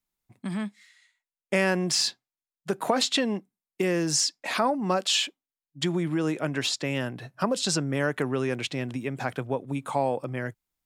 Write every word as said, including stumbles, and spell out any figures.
Mm-hmm. And the question is, how much do we really understand? How much does America really understand the impact of what we call American